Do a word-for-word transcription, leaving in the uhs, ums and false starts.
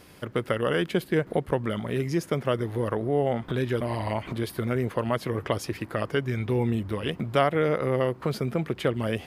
interpretării. Aici este o problemă. Există într-adevăr o lege a gestionării informațiilor clasificate din două mii doi, dar cum se întâmplă cel mai